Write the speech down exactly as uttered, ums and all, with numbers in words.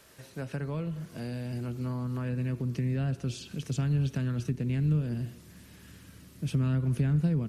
De hacer gol, eh, no, no, no había tenido continuidad estos, estos años, este año lo estoy teniendo, eh, eso me da confianza y bueno.